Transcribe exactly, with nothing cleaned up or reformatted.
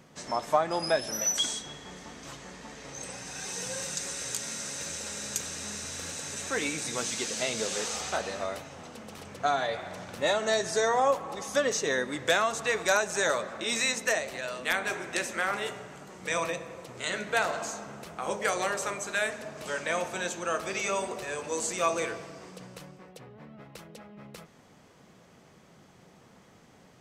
My final measurements. It's pretty easy once you get the hang of it. It's not that hard. Alright, now on that zero, we finished here. We balanced it, we got zero. Easy as that, yo. Now that we dismounted, mounted, and balanced, I hope y'all learned something today. We're now finished with our video, and we'll see y'all later.